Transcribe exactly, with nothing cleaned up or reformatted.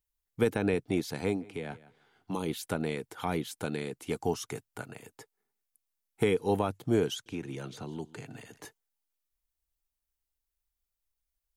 vetäneet niissä henkeä, maistaneet, haistaneet ja koskettaneet. He ovat myös kirjansa lukeneet.